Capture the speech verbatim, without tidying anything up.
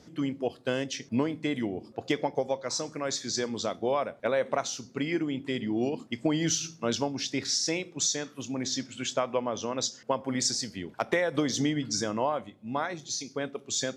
muito importante no interior, porque com a convocação que nós fizemos agora, ela é para suprir o interior e com isso nós vamos ter cem por cento dos municípios do estado do Amazonas com a Polícia Civil. Até dois mil e dezenove, mais de cinquenta por cento